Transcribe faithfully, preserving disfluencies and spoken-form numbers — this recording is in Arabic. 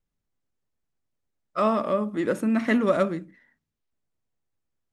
اه اه، بيبقى سنة حلوة قوي.